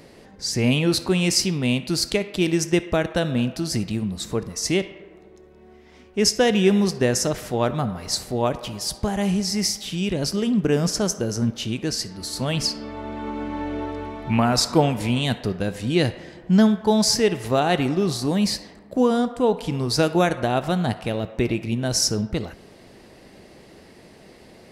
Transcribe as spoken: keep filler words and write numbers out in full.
sem os conhecimentos que aqueles departamentos iriam nos fornecer. Estaríamos dessa forma mais fortes para resistir às lembranças das antigas seduções. Mas convinha, todavia, não conservar ilusões quanto ao que nos aguardava naquela peregrinação pela